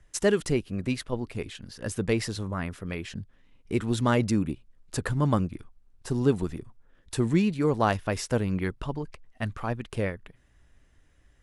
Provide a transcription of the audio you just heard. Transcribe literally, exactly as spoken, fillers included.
Instead of taking these publications as the basis of my information, it was my duty to come among you, to live with you, to read your life by studying your public and private character.